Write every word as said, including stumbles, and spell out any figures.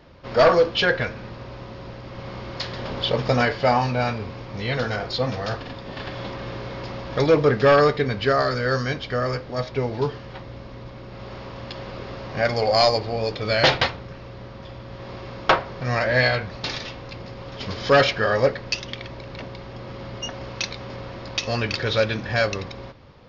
Garlic chicken. Something I found on the internet somewhere. A little bit of garlic in the jar there, minced garlic left over. Add a little olive oil to that. I'm going to add some fresh garlic, only because I didn't have a